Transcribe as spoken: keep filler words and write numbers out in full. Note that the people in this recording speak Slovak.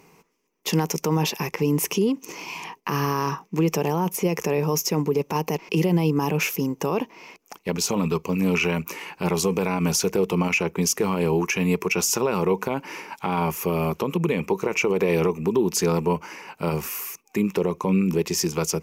Čo na to Tomáš Akvinský. A bude to relácia, ktorej hosťom bude páter Irenej Maroš-Fintor. Ja by som len doplnil, že rozoberáme svätého Tomáša Akvinského a jeho učenie počas celého roka a v tomto budeme pokračovať aj rok budúci, lebo v týmto rokom dvetisícdvadsaťtri